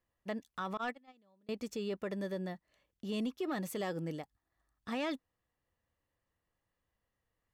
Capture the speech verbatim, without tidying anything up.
നടൻ അവാർഡിനായി നോമിനേറ്റ് ചെയ്യപ്പെടുന്നതെന്ന് എനിക്ക് മനസ്സിലാകുന്നില്ല. അയാൾ